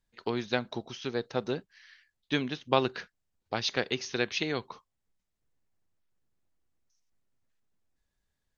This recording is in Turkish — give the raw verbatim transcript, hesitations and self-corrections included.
O yüzden kokusu ve tadı dümdüz balık. Başka ekstra bir şey yok.